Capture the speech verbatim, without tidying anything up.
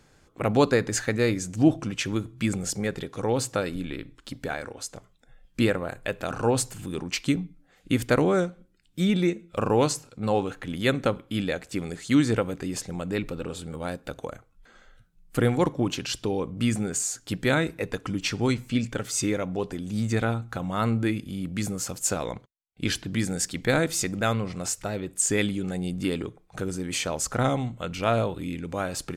работает исходя из двух ключевых бизнес-метрик роста или кей пи ай роста. Первое – это рост выручки, и второе – или рост новых клиентов или активных юзеров, это если модель подразумевает такое. Фреймворк учит, что бизнес кей пи ай – это ключевой фильтр всей работы лидера, команды и бизнеса в целом, и что бизнес кей пи ай всегда нужно ставить целью на неделю, как завещал Scrum, Agile и любая спринтовая